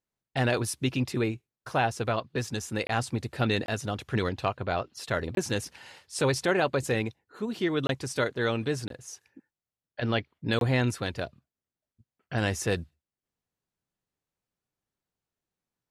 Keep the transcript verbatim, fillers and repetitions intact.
and I was speaking to a class about business, and they asked me to come in as an entrepreneur and talk about starting a business. So I started out by saying, who here would like to start their own business? And like no hands went up. And I said,